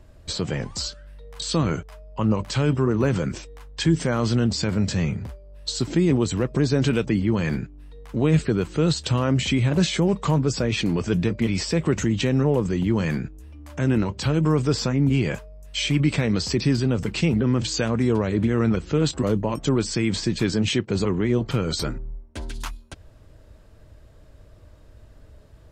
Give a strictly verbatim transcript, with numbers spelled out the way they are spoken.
events. So, on October eleventh, two thousand seventeen, Sophia was represented at the U N, where for the first time she had a short conversation with the Deputy Secretary General of the U N. And in October of the same year, she became a citizen of the Kingdom of Saudi Arabia and the first robot to receive citizenship as a real person.